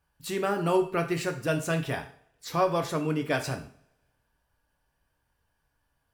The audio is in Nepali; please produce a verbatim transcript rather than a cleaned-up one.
मा नौ प्रतिशत जनसङ्ख्या छ वर्ष मुनिका छन्।